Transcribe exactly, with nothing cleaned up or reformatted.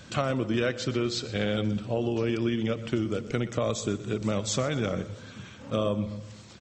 time of the Exodus and all the way leading up to that Pentecost at, at Mount Sinai. Um,